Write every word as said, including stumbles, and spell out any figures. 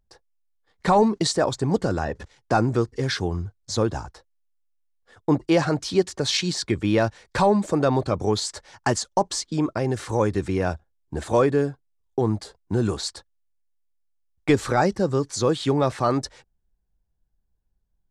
Kaum ist er aus dem Mutterleib, dann wird er schon Soldat. Und er hantiert das Schießgewehr kaum von der Mutterbrust, als ob's ihm eine Freude wär, ne Freude und ne Lust. Gefreiter wird solch junger Fant,